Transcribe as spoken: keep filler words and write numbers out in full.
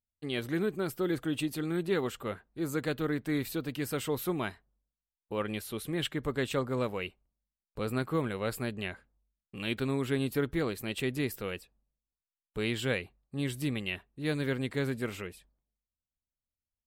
Не взглянуть на столь исключительную девушку, из-за которой ты все-таки сошел с ума. Орнис с усмешкой покачал головой. Познакомлю вас на днях. Нейтану уже не терпелось начать действовать. Поезжай, не жди меня, я наверняка задержусь.